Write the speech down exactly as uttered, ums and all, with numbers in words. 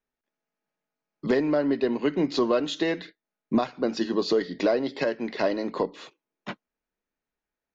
Wenn man mit dem Rücken zur Wand steht, macht man sich über solche Kleinigkeiten keinen Kopf.